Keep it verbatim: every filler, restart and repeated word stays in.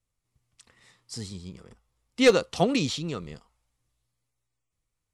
自信心有没有？第二个，同理心有没有？